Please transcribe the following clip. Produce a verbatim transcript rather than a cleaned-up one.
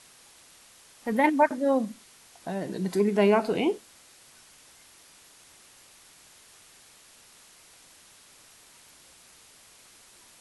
فده برضو. آه، بتقولي ضيعته ايه؟